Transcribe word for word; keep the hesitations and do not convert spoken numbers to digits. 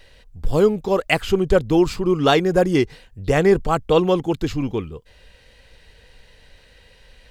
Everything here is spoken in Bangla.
ভয়ঙ্কর একশো মিটার দৌড় শুরুর লাইনে দাঁড়িয়ে ড্যানের পা টলমল করতে শুরু করল।